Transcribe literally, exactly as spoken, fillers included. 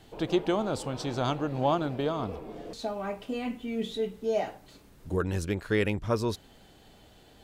To keep doing this when she's one hundred and one and beyond. So I can't use it yet. Gordon has been creating puzzles